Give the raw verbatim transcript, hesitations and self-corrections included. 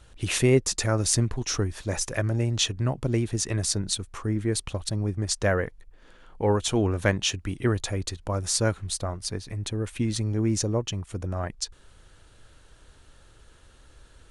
He feared to tell the simple truth lest Emmeline should not believe his innocence of previous plotting with Miss Derrick, or at all events should be irritated by the circumstances into refusing Louise a lodging for the night.